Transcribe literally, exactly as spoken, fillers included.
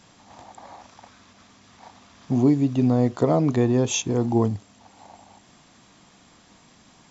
выведи на экран горящий огонь